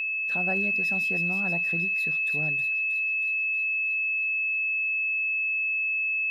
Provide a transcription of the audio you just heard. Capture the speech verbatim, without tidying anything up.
travaillait essentiellement à l'acrylique sur toile.